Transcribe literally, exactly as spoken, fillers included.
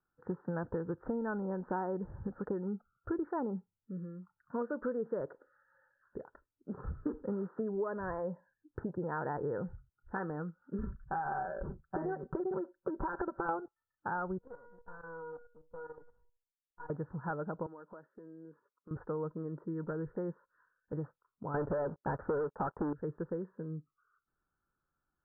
just enough. There's a chain on the inside. It's looking pretty funny. Mm-hmm. Also pretty thick. Yuck. And you see one eye peeking out at you. Hi, ma'am. Uh, didn't, didn't we, we talk on the phone? Uh, we did. Um, but I just have a couple more questions. I'm still looking into your brother's face. I just wanted to actually talk to you face to face and